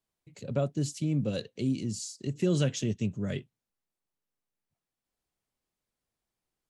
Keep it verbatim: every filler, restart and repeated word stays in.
about this team, but eight is, it feels actually, I think, right.